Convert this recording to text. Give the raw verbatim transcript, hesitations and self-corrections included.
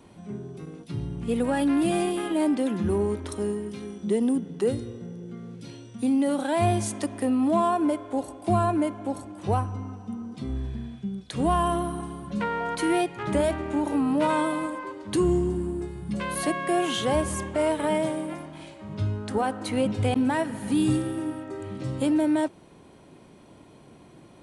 Éloignés l'un de l'autre, de nous deux, il ne reste que moi, mais pourquoi, mais pourquoi? Toi, tu étais pour moi tout ce que j'espérais. Toi, tu étais ma vie et même un